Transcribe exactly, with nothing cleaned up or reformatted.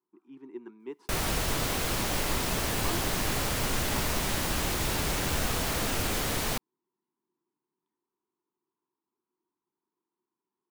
even in the midst of